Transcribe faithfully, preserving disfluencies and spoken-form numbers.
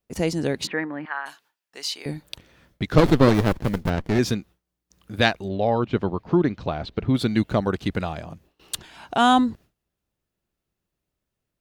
expectations are extremely high this year. Because of all you have coming back, it isn't that large of a recruiting class, but who's a newcomer to keep an eye on? Um,